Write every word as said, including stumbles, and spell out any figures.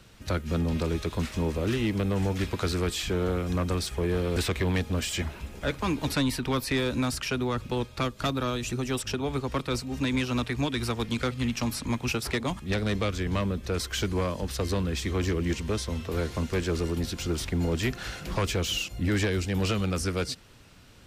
Tak, będą dalej to kontynuowali i będą mogli pokazywać nadal swoje wysokie umiejętności. A jak pan oceni sytuację na skrzydłach, bo ta kadra, jeśli chodzi o skrzydłowych, oparta jest w głównej mierze na tych młodych zawodnikach, nie licząc Makuszewskiego? Jak najbardziej mamy te skrzydła obsadzone, jeśli chodzi o liczbę. Są to, jak pan powiedział, zawodnicy przede wszystkim młodzi, chociaż Józia już nie możemy nazywać